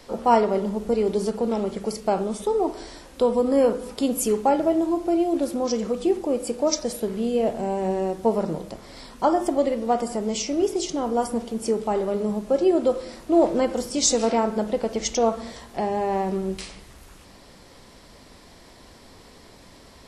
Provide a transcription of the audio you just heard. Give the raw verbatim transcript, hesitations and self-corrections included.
опалювального періоду зекономить якусь певну суму, то вони в кінці опалювального періоду зможуть готівкою ці кошти собі повернути. Але це буде відбуватися не щомісячно, а власне в кінці опалювального періоду. Ну, найпростіший варіант, наприклад, якщо е,